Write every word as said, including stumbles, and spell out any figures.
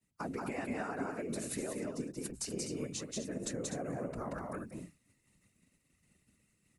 I began not even to feel the deep fatigue which hitherto had overpowered me.